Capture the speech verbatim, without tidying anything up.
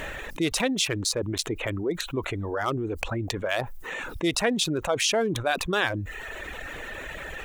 "The attention," said Mister Kenwigs, looking around with a plaintive air, "the attention that I've shown to that man."